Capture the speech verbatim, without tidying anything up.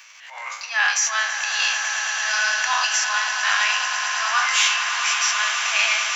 Yeah, it's one eight. The dog is one nine. The one she push is one ten.